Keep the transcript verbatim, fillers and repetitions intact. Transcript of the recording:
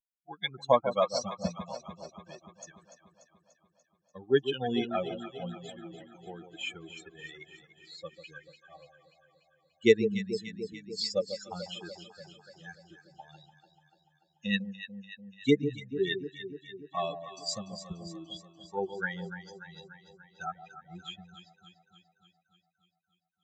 we're going to talk about something a bit different. Originally, I was going to record the show today on the subject of getting into the subconscious and reactive mind, and, and, and getting rid of some of those programs and indoctrinations